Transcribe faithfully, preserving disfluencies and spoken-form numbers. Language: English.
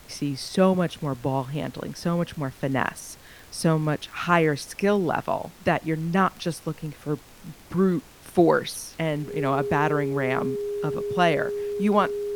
see so much more ball handling, so much more finesse, so much higher skill level, that you're not just looking for brute force and, you know, a battering ram of a player. You want